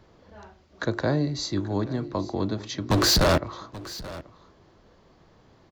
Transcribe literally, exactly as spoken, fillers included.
какая сегодня погода в чебоксарах